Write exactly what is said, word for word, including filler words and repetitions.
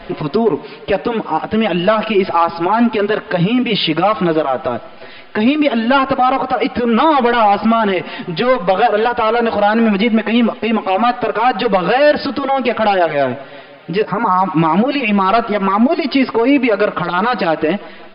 फतूर, क्या तुम तुम्हें अल्लाह के इस आसमान के अंदर कहीं भी शिगाफ नजर आता है? कहीं भी अल्लाह तबारक व तआला, इतना बड़ा आसमान है जो बगैर, अल्लाह ताला ने कुरान में मजीद में कहीं कई मकामात पर कहा जो बगैर सुतूनों के खड़ाया गया है। हम मामूली इमारत या मामूली चीज कोई भी अगर खड़ाना चाहते हैं